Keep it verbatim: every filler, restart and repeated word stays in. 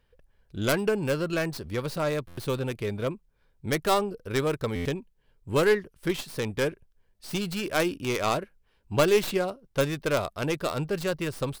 London Netherlands వ్యవసాయ పరిశోధన కేంద్రం, Mekong river commission, world fish centre, CGIAR, Malaysia తదితర అనేక అంతర్జాతీయ సంస్థ